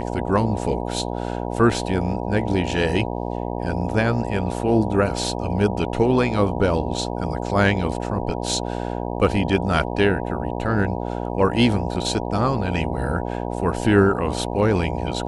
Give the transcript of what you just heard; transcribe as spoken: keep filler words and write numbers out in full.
the grown folks, first in negligee, and then in full dress amid the tolling of bells and the clang of trumpets. But he did not dare to return, or even to sit down anywhere, for fear of spoiling his